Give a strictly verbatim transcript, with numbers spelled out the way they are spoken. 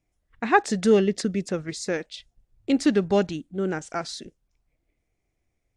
I had to do a little bit of research into the body known as A S U.